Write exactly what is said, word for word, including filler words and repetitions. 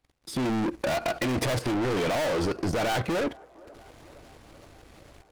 seen uh, any testing really at all. Is, it, is that accurate?